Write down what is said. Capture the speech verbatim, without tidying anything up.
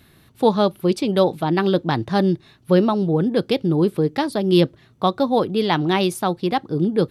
phù hợp với trình độ và năng lực bản thân, với mong muốn được kết nối với các doanh nghiệp, có cơ hội đi làm ngay sau khi đáp ứng được